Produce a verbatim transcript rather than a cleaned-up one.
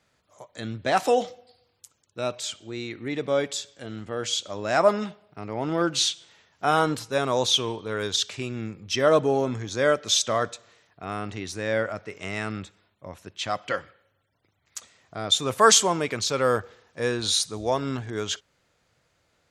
in Bethel that we read about in verse eleven and onwards. And then also there is King Jeroboam, who's there at the start, and he's there at the end of the chapter. Uh, so the first one we consider is the one who is